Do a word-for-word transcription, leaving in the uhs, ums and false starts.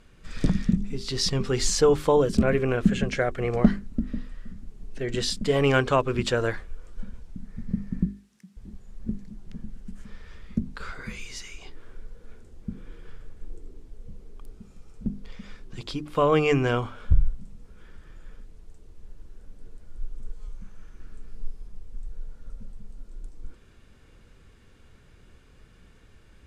is just simply so full, it's not even an efficient trap anymore. They're just standing on top of each other. Crazy. They keep falling in though.